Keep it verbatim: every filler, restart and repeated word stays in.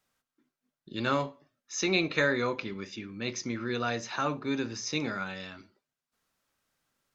You know, singing karaoke with you makes me realize how good of a singer I am.